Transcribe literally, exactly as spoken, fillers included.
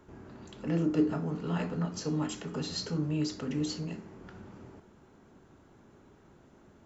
A little bit, I won't lie, but not so much because it's still me who's producing it.